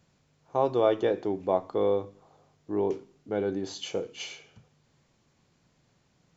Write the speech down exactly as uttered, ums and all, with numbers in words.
how do I get to Barker Road Methodist Church